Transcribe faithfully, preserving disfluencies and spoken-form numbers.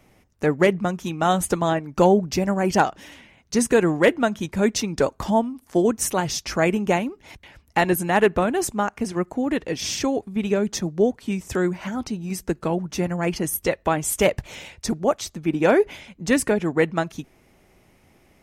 the Red Monkey Mastermind Goal Generator. Just go to redmonkeycoaching.com forward slash trading game. And as an added bonus, Mark has recorded a short video to walk you through how to use the goal generator step by step. To watch the video, just go to Red Monkey.